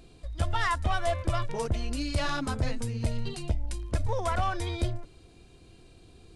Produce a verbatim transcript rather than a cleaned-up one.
Nyumba ya kwa boarding ya mapenzi. Kuwa roni